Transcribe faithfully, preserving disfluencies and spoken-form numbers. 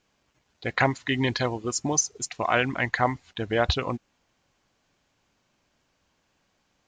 Der Kampf gegen den Terrorismus ist vor allem ein Kampf der Werte und